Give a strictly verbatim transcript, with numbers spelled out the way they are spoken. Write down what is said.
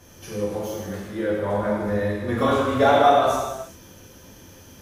ce lo posso riempire, però come, come cosa di gara